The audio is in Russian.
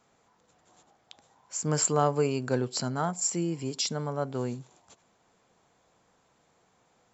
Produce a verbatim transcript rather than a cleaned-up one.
смысловые галлюцинации вечно молодой